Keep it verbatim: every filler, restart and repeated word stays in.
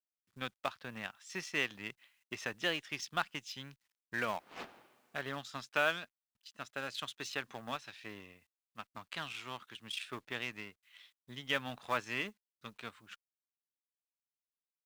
notre partenaire C C L D et sa directrice marketing, Laure. Allez, on s'installe. Petite installation spéciale pour moi. Ça fait maintenant quinze jours que je me suis fait opérer des ligaments croisés. Donc, il faut que je